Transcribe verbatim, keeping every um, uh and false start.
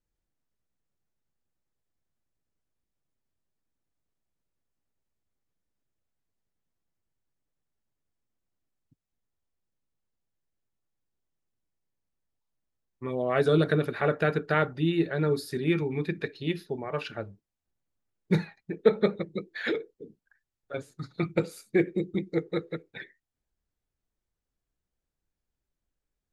ما هو عايز اقول لك انا في الحاله بتاعت التعب دي، انا والسرير وموت التكييف وما اعرفش حد. بس بس